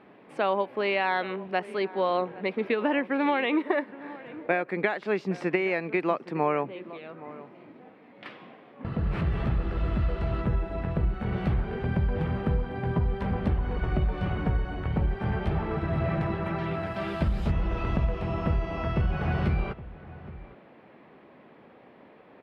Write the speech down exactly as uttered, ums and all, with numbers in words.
So hopefully um, that sleep will make me feel better for the morning. Well, congratulations today and good luck tomorrow. Thank you.